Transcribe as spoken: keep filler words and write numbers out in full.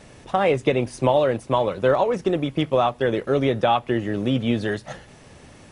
pie is getting smaller and smaller. There are always going to be people out there, the early adopters, your lead users,